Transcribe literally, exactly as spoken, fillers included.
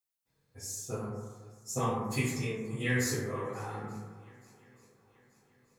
So some fifteen years ago, and